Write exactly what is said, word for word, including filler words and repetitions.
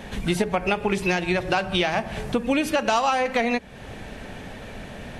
जिसे पटना पुलिस ने आज गिरफ्तार किया है। तो पुलिस का दावा है कहीं न